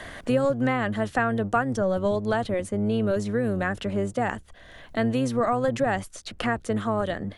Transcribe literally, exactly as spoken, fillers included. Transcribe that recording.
The old man had found a bundle of old letters in Nemo's room after his death, and these were all addressed to Captain Hawdon.